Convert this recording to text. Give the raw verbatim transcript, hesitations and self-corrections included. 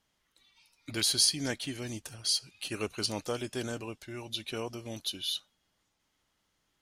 De ceci naquit Vanitas, qui représenta les ténèbres pures du cœur de Ventus.